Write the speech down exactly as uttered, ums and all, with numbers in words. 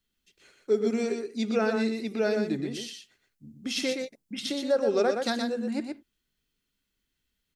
Öbürü İbrahim İbrahim demiş. Bir şey bir şeyler olarak kendilerini hep